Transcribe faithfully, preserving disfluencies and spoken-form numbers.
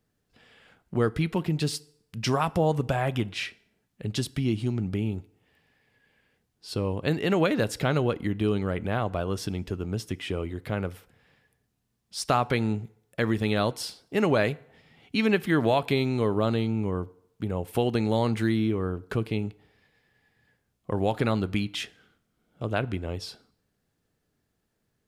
where people can just drop all the baggage and just be a human being. So, and in a way, that's kind of what you're doing right now by listening to the Mystic Show. You're kind of stopping everything else in a way, even if you're walking or running or, you know, folding laundry or cooking or walking on the beach. Oh, that'd be nice.